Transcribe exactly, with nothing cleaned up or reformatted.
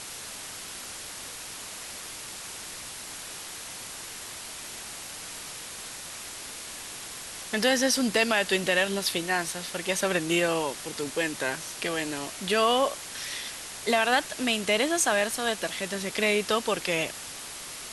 Entonces es un tema de tu interés las finanzas, porque has aprendido por tu cuenta. Qué bueno. Yo, la verdad, me interesa saber sobre tarjetas de crédito porque